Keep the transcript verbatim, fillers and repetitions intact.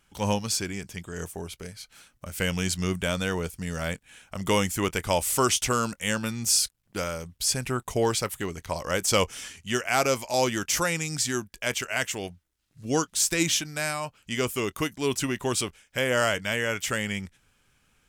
Oklahoma City at Tinker Air Force Base. My family's moved down there with me, right? I'm going through what they call first-term airman's uh, center course. I forget what they call it, right? So you're out of all your trainings. You're at your actual workstation now. You go through a quick little two-week course of, hey, all right, now you're out of training.